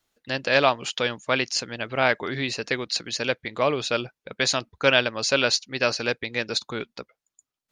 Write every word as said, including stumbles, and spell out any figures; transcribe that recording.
Nende elamus toimub valitsemine praegu ühise tegutsemise lepingu alusel, peab esmalt kõnelema sellest, mida see leping endast kujutab.